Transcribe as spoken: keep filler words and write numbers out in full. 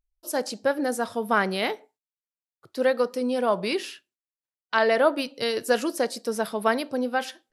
narzuca ci pewne zachowanie, którego ty nie robisz, ale robi, y, zarzuca ci to zachowanie, ponieważ